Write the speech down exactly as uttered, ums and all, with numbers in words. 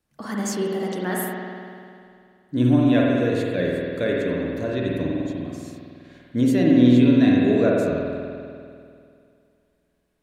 お話しいただきます。日本薬剤師会副会長の田尻と申します。にせんにじゅうねんごがつ